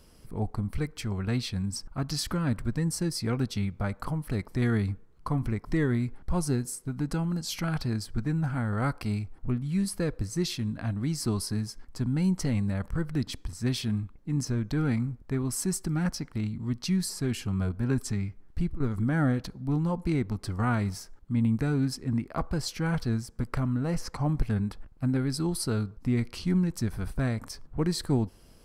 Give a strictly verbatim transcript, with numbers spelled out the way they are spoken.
or conflictual relations are described within sociology by conflict theory. Conflict theory posits that the dominant stratas within the hierarchy will use their position and resources to maintain their privileged position. In so doing, they will systematically reduce social mobility. People of merit will not be able to rise, meaning those in the upper stratas become less competent, and there is also the accumulative effect, what is called